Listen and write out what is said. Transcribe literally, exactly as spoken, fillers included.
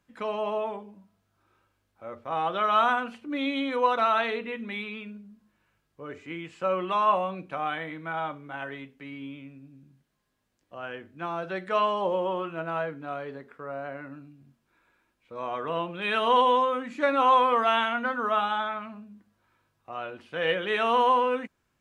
call. Her father asked me what I did mean, for she's so long time a married been. I've neither gold and I've neither crown, so I roam the ocean all round and round. I'll sail the ocean